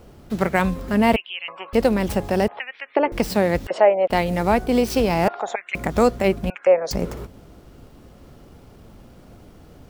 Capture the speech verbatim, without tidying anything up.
Programm on ärikiirendid edumeelsetele ettevõtetele, kes soovivad disainida innovaatilisi ja jätkusuutlikke tooteid ning teenuseid.